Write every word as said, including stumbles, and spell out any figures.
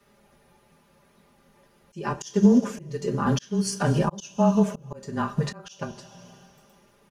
Die Abstimmung findet im Anschluss an die Aussprache von heute Nachmittag statt.